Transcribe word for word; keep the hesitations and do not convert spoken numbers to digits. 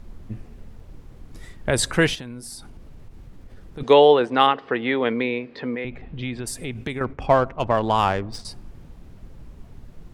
As Christians, the goal is not for you and me to make Jesus a bigger part of our lives.